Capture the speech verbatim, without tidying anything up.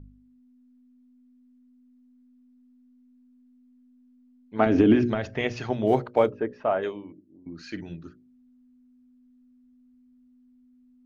Mas eles, mas tem esse rumor que pode ser que saia o, o segundo.